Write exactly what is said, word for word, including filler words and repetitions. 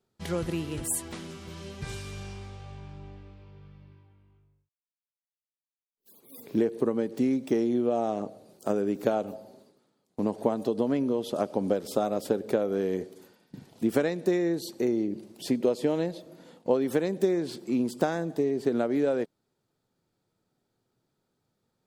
Rodríguez. Les prometí que iba a dedicar unos cuantos domingos a conversar acerca de diferentes eh, situaciones o diferentes instantes en la vida de